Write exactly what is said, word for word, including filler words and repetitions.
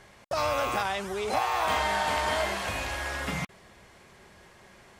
all the time we have.